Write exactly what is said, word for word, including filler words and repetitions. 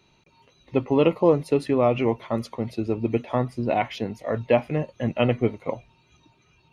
The political and sociological consequences of the Betances' actions are definite and unequivocal.